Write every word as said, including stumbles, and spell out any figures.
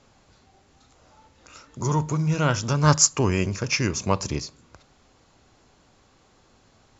группа мираж донат сто я не хочу ее смотреть